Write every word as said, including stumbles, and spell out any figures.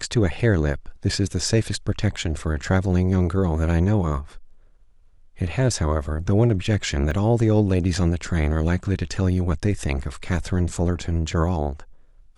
Next to a hair lip, this is the safest protection for a traveling young girl that I know of. It has, however, the one objection that all the old ladies on the train are likely to tell you what they think of Catherine Fullerton Gerald.